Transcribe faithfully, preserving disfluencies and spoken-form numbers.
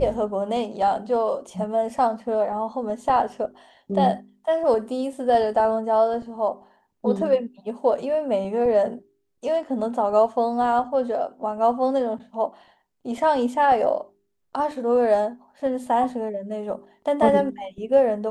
也和国内一样，就前门上车，然后后门下车。但、嗯、但是我第一次在这搭公交的时候，我特别嗯迷惑，因为每一个人，因为可能早高峰啊或者晚高峰那种时候，一上一下有二十多个人，甚至三十个人那种，但大家每嗯。一个人都。